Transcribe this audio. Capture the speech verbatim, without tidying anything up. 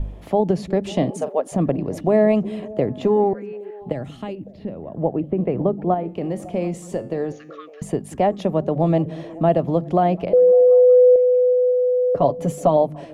full descriptions of what somebody was wearing, their jewelry, their height, what we think they looked like. In this case, there's a composite sketch of what the woman might have looked like, called to solve